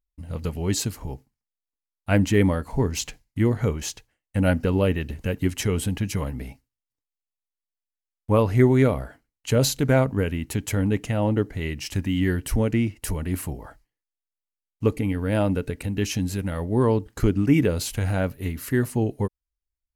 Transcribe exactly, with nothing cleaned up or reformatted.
of the Voice of Hope. I'm J. Mark Horst, your host, and I'm delighted that you've chosen to join me. Well, here we are, just about ready to turn the calendar page to the year twenty twenty-four. Looking around at the conditions in our world could lead us to have a fearful or